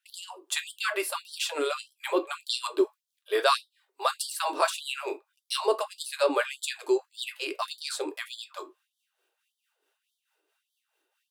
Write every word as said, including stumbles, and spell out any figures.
చిన్నపాటి సంభాషణల నిమగ్నం కావద్దు లేదా మంచి సంభాషణలను అమ్మకపు దిశగా మళ్లించేందుకు వీరికి అవకాశం ఇవ్వవద్దు.